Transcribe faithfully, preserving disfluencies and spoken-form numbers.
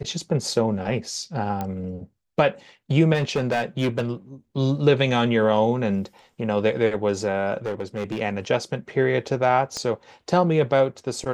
it's just been so nice. Um, but you mentioned that you've been living on your own, and you know there, there was a there was maybe an adjustment period to that. So tell me about the sort